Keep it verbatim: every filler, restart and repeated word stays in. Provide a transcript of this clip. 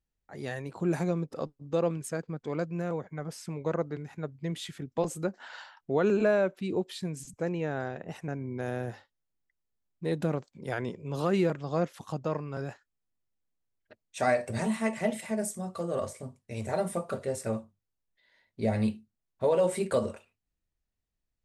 يعني كل حاجة متقدرة من ساعة ما اتولدنا، واحنا بس مجرد ان احنا بنمشي في الباص ده؟ ولا في اوبشنز تانية احنا ن- نقدر يعني نغير نغير في قدرنا ده؟ مش عارف. طب هل حاجة هل في حاجة اسمها قدر أصلا؟ يعني تعالى نفكر كده سوا. يعني هو لو في قدر،